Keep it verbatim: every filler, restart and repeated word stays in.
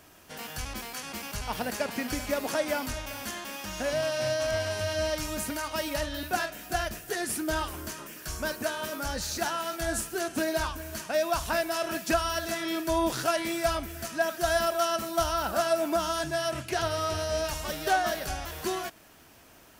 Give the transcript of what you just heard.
احلى كابتن بيك يا مخيم. هاي واسمع يا البدك تسمع مدام الشمس تطلع. ايوه احنا رجال المخيم لغير الله ما نركع.